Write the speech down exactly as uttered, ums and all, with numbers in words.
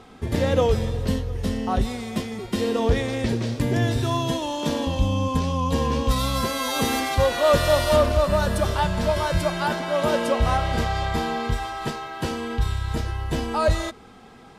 Quiero ir, ahí quiero ir, y tú. Ahí.